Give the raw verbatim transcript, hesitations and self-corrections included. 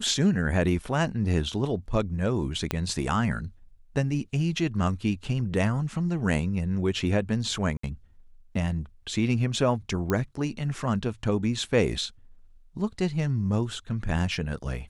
sooner had he flattened his little pug nose against the iron than the aged monkey came down from the ring in which he had been swinging, and, seating himself directly in front of Toby's face, looked at him most compassionately.